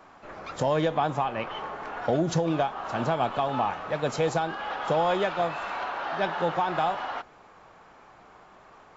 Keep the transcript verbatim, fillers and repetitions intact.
再一板發力，好衝㗎！陳生華救埋一個車身，再一個一個關鬥。